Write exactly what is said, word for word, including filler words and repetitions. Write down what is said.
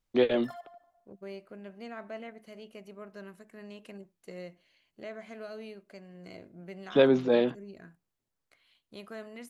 جامد. وكنا بنلعب بقى لعبة هريكة دي برضه، انا فاكرة ان هي كانت آه، لعبة حلوة قوي، وكان آه، بتلعب بنلعبها ازاي؟ بكذا طريقة. يعني كنا بنرسم